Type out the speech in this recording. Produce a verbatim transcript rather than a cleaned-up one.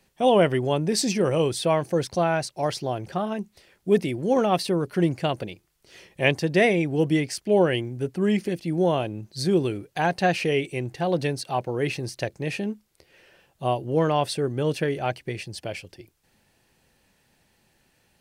Hello everyone, this is your host, Sergeant First Class Arsalan Khan with the Warrant Officer Recruiting Company. And today we'll be exploring the three fifty-one Zulu Attaché Intelligence Operations Technician, uh, Warrant Officer Military Occupation Specialty.